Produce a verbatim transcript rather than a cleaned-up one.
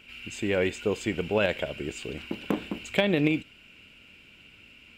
You see how you still see the black, obviously. It's kind of neat.